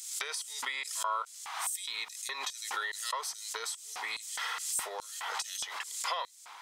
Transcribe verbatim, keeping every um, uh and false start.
this will be our feed into the greenhouse, and this will be for attaching to a pump.